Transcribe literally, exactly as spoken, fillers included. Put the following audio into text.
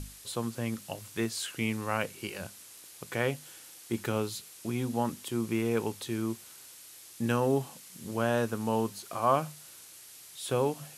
something of this screen right here, okay? Because we want to be able to know where the modes are. So